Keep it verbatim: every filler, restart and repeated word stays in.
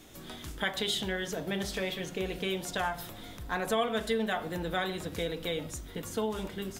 practitioners, administrators, Gaelic Games staff, and it's all about doing that within the values of Gaelic Games. It's so inclusive.